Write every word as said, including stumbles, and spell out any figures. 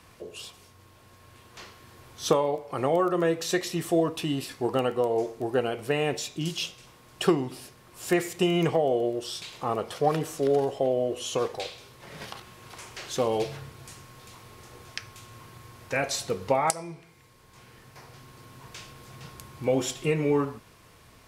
So in order to make sixty-four teeth, we're going to go, we're going to advance each tooth fifteen holes on a twenty-four hole circle. So that's the bottom most inward